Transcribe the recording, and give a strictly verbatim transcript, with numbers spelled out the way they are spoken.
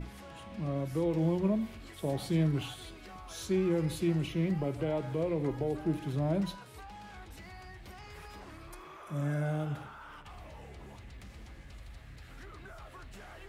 uh, billet aluminum. It's all C N C machined by Bad Bud over Bulletproof Designs. And